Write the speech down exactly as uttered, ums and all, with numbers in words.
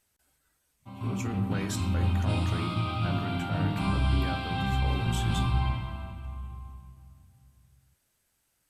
He was replaced by Cowdrey and retired at the end of the following season.